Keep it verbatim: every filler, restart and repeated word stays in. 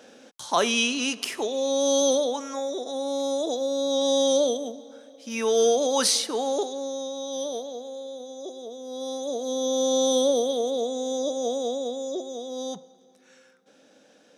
廃墟の幼少